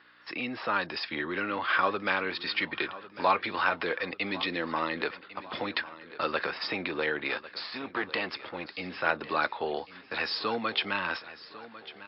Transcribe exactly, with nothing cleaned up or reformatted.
inside the sphere. We don't know how the matter is distributed. A lot of people have their, an image in their mind of a point, uh, like a singularity, a super dense point inside the black hole that has so much mass